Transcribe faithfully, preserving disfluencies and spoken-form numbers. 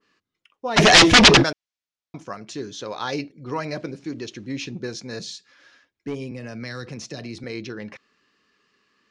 Well, I, I think where I'm from too. So I, growing up in the food distribution business, being an American studies major in